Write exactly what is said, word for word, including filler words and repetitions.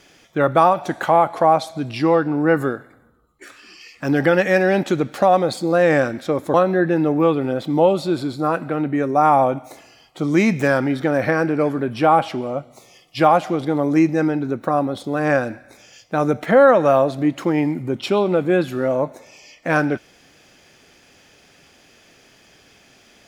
They're about to cross the Jordan River. And they're going to enter into the promised land. So if they're wandered in the wilderness, Moses is not going to be allowed to lead them. He's going to hand it over to Joshua. Joshua is going to lead them into the promised land. Now the parallels between the children of Israel and the